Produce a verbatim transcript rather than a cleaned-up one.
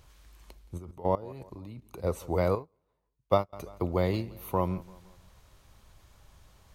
The boy leaped as well, but away from